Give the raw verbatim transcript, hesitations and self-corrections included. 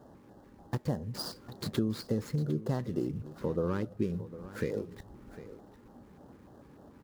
Attempts to choose a single candidate for the right wing failed.